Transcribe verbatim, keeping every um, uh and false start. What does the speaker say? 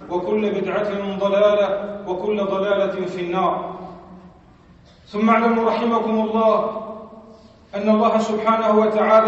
وكل بدعة ضلالة وكل ضلالة في النار. ثم اعلموا رحمكم الله أن الله سبحانه وتعالى